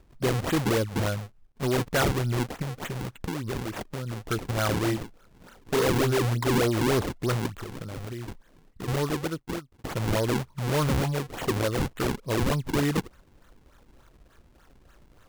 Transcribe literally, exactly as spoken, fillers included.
than should they have done, and without the new tensions too, they were splendid personalities. Wherever they can grow were splendid personalities. In order to fit personality, more normal together for a long period of